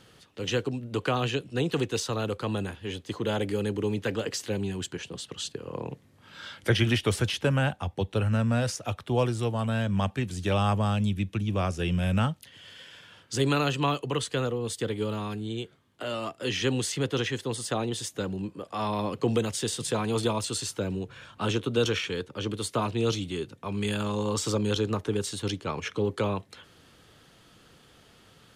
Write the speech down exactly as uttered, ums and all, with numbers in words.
Takže jako dokáže, není to vytesané do kamene, že ty chudé regiony budou mít takhle extrémní neúspěšnost prostě, jo. Takže když to sečteme a podtrhneme, z aktualizované mapy vzdělávání vyplývá zejména? Zejména, že máme obrovské nerovnosti regionální, že musíme to řešit v tom sociálním systému a kombinaci sociálního vzdělávacího systému a že to jde řešit a že by to stát měl řídit a měl se zaměřit na ty věci, co říkám, školka,